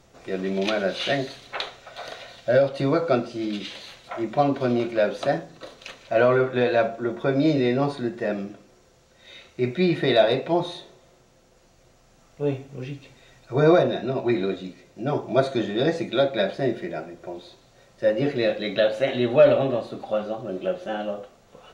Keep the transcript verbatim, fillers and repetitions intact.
Il y a des moments là-dedans. Alors tu vois, quand il, il prend le premier clavecin, alors le, le, la, le premier il énonce le thème. Et puis il fait la réponse. Oui, logique. Oui, ouais, non, non, oui, logique. Non, moi ce que je dirais, c'est que là, le clavecin il fait la réponse. C'est-à-dire que les, les clavecins, les voix elles rentrent en se croisant d'un clavecin à l'autre.